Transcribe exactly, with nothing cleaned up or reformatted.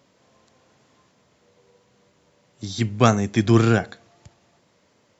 ебаный ты дурак